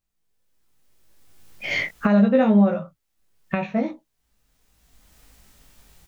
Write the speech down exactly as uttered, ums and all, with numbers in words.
على باب العمارة. عارفاه؟